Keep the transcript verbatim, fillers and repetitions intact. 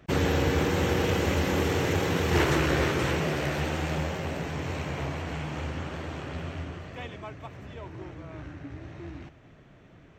Elle est mal partie encore. Euh...